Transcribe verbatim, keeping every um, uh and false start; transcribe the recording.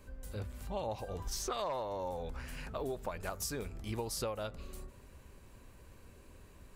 evolve. So uh, we'll find out soon. Evo Soda